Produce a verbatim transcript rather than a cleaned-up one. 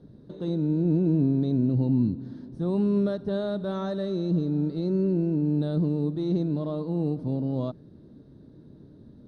منهم ثم تاب عليهم إنه بهم رؤوف رحيم